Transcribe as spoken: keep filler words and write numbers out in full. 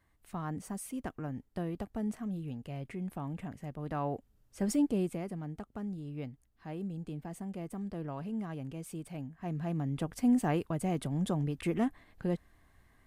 凡薩斯特倫對德賓參議員嘅專訪詳細報道。首先，記者就問德賓議員喺緬甸發生嘅針對羅興亞人嘅事情係唔係民族清洗或者係種族滅絕呢？佢嘅